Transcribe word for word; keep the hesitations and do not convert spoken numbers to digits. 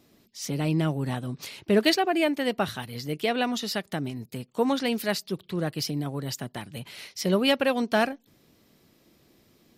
será inaugurado. ¿Pero qué es la variante de Pajares? ¿De qué hablamos exactamente? ¿Cómo es la infraestructura que se inaugura esta tarde? Se lo voy a preguntar